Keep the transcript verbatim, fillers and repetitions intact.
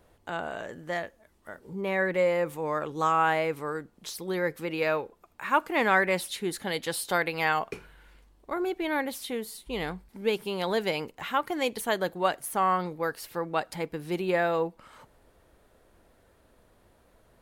uh, that are narrative or live or just lyric video, how can an artist who's kind of just starting out, or maybe an artist who's, you know, making a living, how can they decide like what song works for what type of video?